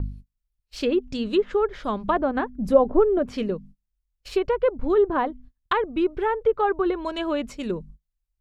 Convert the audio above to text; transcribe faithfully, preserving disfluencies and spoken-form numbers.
সেই টিভি শোর সম্পাদনা জঘন্য ছিল। সেটাকে ভুলভাল আর বিভ্রান্তিকর বলে মনে হয়েছিল।